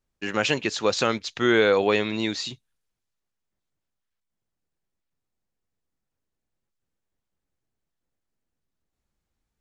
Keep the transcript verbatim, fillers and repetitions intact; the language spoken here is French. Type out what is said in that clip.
J'imagine que tu vois ça un petit peu euh, au Royaume-Uni aussi.